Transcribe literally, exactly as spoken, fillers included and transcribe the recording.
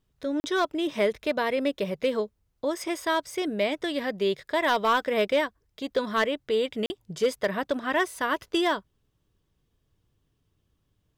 तुम जो अपनी हेल्थ के बारे में कहते हो, उस हिसाब से मैं तो यह देखकर अवाक रह गया कि तुम्हारे पेट ने जिस तरह तुम्हारा साथ दिया।